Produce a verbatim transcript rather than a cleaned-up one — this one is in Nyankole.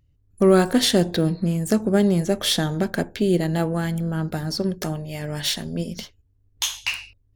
Orwakashatu ninza kuba ninza kushamba akapiira na bwanyima mbanze omu tawuni ya Rwashamiiri.